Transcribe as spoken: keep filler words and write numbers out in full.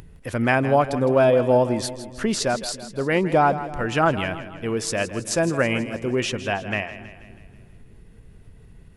If a man walked in the way of all these precepts, the rain god Parjanya, it was said, would send rain at the wish of that man.